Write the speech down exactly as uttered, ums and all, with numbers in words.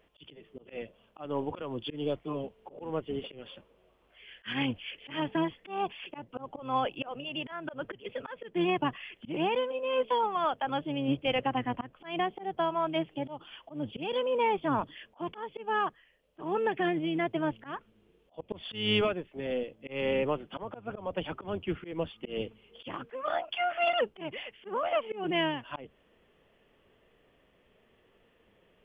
時期ですので、あの僕らもじゅうにがつを心待ちにしていました。はい、さあそしてやっぱこのよみうりランドのクリスマスといえばジュエルミネーションを楽しみにしている方がたくさんいらっしゃると思うんですけど、このジュエルミネーション、今年はどんな感じになってますか？今年はですね、えー、まず球数がまたひゃくまんきゅう増えまして。ひゃくまんきゅう増えるってすごいですよね。はい。